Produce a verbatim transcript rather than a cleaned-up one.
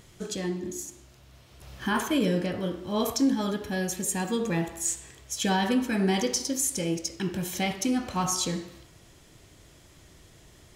journeys. Hatha yoga will often hold a pose for several breaths, striving for a meditative state and perfecting a posture.